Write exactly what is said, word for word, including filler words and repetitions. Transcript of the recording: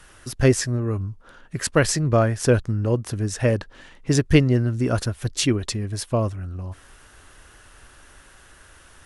was pacing the room, expressing by certain nods of his head his opinion of the utter fatuity of his father-in-law.